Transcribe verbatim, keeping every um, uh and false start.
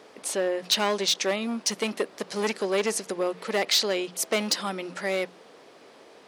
It's a childish dream to think that the political leaders of the world could actually spend time in prayer.